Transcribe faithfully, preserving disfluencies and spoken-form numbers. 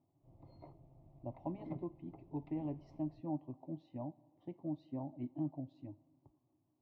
La première topique opère la distinction entre conscient, préconscient et inconscient.